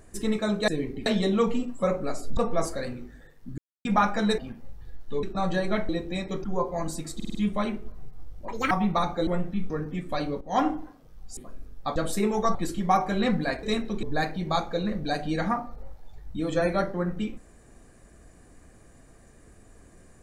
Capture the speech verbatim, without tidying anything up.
इसकी निकल के सेवेंटी, येलो की पर प्लस तो प्लस करेंगे। ग्रीन की बात कर लेते हैं तो कितना हो जाएगा, लेते हैं तो टू अपॉन सिक्सटी फाइव, और यहाँ भी बात कर ट्वेंटी ट्वेंटी फाइव अपॉन। अब जब सेम होगा किसकी बात कर लें, ब्लैक हैं तो ब्लैक की बात कर लें, ब्लैक ये रहा, ये हो जाएगा ट्वेंटी